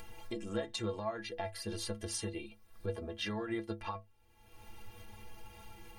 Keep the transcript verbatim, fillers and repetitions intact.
It led to a large exodus of the city, with a majority of the pop